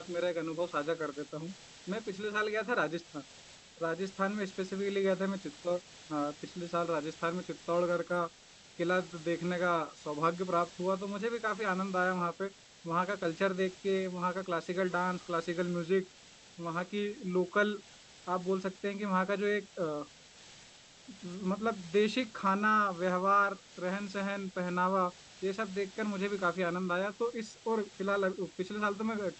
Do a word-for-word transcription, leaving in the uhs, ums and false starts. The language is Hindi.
मेरा एक अनुभव साझा कर देता हूँ। मैं पिछले साल गया था राजस्थान राजस्थान में स्पेसिफिकली गया था मैं चित्तौड़। पिछले साल राजस्थान में चित्तौड़गढ़ का किला देखने का सौभाग्य प्राप्त हुआ, तो मुझे भी काफ़ी आनंद आया वहाँ पे। वहाँ का कल्चर देख के, वहाँ का क्लासिकल डांस, क्लासिकल म्यूज़िक, वहाँ की लोकल आप बोल सकते हैं कि वहाँ का जो एक आ, मतलब देशी खाना, व्यवहार, रहन सहन, पहनावा, ये सब देखकर मुझे भी काफ़ी आनंद आया। तो इस और फिलहाल पिछले साल तो मैं